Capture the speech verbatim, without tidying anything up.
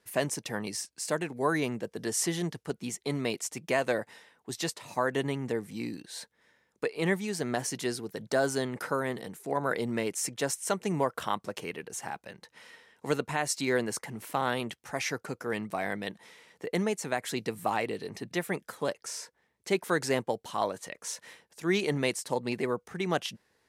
Defense attorneys started worrying that the decision to put these inmates together was just hardening their views. But interviews and messages with a dozen current and former inmates suggest something more complicated has happened. Over the past year in this confined pressure cooker environment, the inmates have actually divided into different cliques. Take, for example, politics. Three inmates told me they were pretty much